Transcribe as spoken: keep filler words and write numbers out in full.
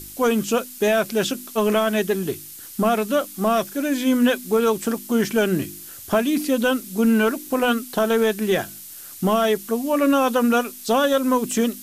boyunca bäýatlaşyk oglan edildi. Marda maska rejimine gözegçilik güýçlerini polisiýadan günnelik bilen talep edilýär. Maýyply bolan adamlar zaýalmak üçin